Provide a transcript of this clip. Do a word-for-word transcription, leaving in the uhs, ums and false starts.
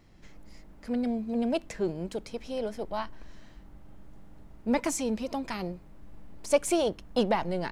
คือมันยังมันยังไม่ถึงจุดที่พี่รู้สึกว่าแมกกาซีนพี่ต้องการเซ็กซี่อีกอีกแบบหนึ่งอะ